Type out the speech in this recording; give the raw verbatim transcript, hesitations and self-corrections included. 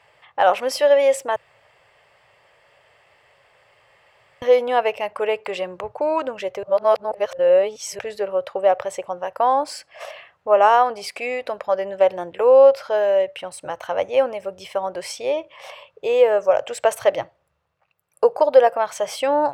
Alors je me suis réveillée ce matin. Réunion avec un collègue que j'aime beaucoup, donc j'étais au moment vers l'œil, c'est plus de le retrouver après ses grandes vacances. Voilà, on discute, on prend des nouvelles l'un de l'autre, euh, et puis on se met à travailler, on évoque différents dossiers, et euh, voilà, tout se passe très bien. Au cours de la conversation,